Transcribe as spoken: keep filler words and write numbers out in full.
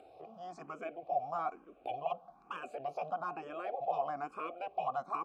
ยี่สิบเปอร์เซ็นต์ของผมอะผมลดแปดสิบเปอร์เซ็นต์ก็ได้แต่อย่าไล่ผมออกเลยนะครับได้โปรดนะครับ